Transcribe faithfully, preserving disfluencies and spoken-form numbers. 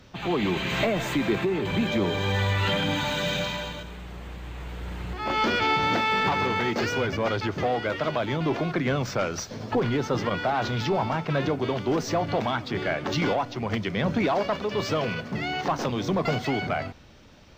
Apoio S B T Vídeo. Aproveite suas horas de folga trabalhando com crianças. Conheça as vantagens de uma máquina de algodão doce automática, de ótimo rendimento e alta produção. Faça-nos uma consulta.